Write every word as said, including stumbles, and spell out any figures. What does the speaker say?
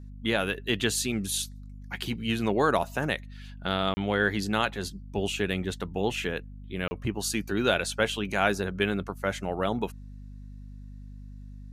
yeah, it just seems, I keep using the word authentic, um, where he's not just bullshitting just to bullshit. You know, people see through that, especially guys that have been in the professional realm before.